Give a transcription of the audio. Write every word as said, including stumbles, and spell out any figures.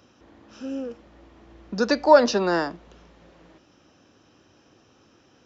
да ты конченная